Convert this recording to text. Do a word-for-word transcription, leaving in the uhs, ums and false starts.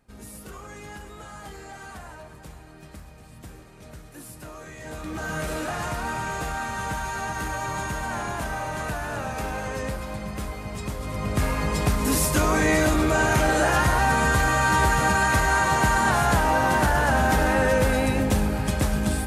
The story of my life. The story of my life. The story of my life.